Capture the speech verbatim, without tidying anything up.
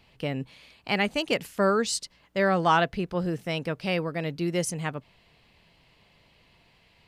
And, and I think at first there are a lot of people who think, okay, we're going to do this and have a